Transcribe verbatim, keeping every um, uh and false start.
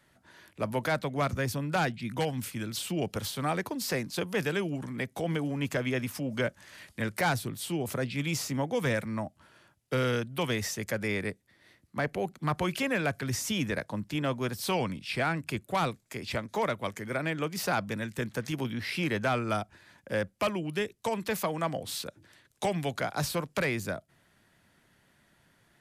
L'avvocato guarda i sondaggi gonfi del suo personale consenso e vede le urne come unica via di fuga nel caso il suo fragilissimo governo eh, dovesse cadere. Ma, po- ma poiché nella clessidra, continua Guerzoni, c'è anche qualche, c'è ancora qualche granello di sabbia nel tentativo di uscire dalla eh, palude, Conte fa una mossa, convoca a sorpresa